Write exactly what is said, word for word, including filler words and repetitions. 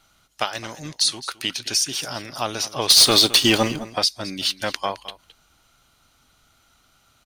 Bei einem Umzug bietet es sich an, alles auszusortieren, was man nicht mehr braucht.